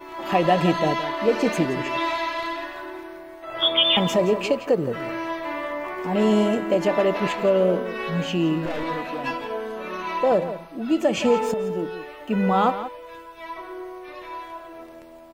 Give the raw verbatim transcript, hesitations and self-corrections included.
फायदा घेतात याचीच ही गोष्ट. माणसा एक शेतकरी होता आणि त्याच्याकडे पुष्कळ म्हशी होत्या. तर उगीच अशी एक समजूत की माग